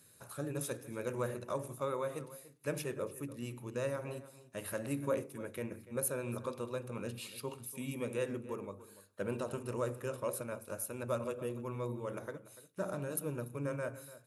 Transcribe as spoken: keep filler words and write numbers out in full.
هتخلي نفسك في مجال واحد او في فرع واحد، ده مش هيبقى مفيد ليك، وده يعني هيخليك واقف في مكانك. مثلا لا قدر الله انت ملقتش شغل في مجال البرمجه، طب انت هتفضل واقف كده خلاص انا هستنى بقى لغايه ما يجي برمجه ولا حاجه؟ لا، انا لازم ان اكون انا